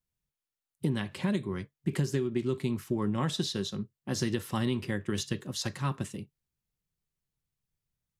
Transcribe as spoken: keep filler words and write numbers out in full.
in that category because they would be looking for narcissism as a defining characteristic of psychopathy.